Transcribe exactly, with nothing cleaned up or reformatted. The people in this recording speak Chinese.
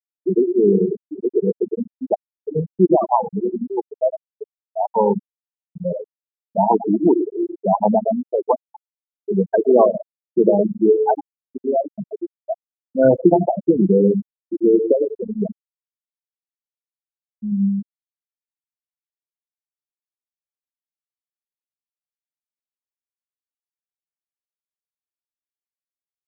这个是这个这个这个资料的话，我们就做出来，然后呃然后逐步的，然后慢慢再观察，这个还是要做到一些这个安全的。那非常感谢你的这些交流分享。嗯。